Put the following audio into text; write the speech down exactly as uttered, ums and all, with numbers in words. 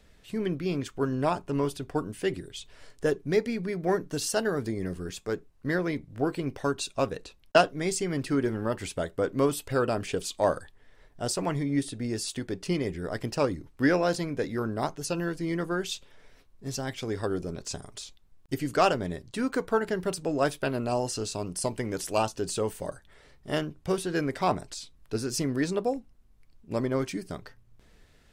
human beings were not the most important figures, that maybe we weren't the center of the universe, but merely working parts of it. That may seem intuitive in retrospect, but most paradigm shifts are. As someone who used to be a stupid teenager, I can tell you, realizing that you're not the center of the universe is actually harder than it sounds. If you've got a minute, do a Copernican principle lifespan analysis on something that's lasted so far, and post it in the comments. Does it seem reasonable? Let me know what you think.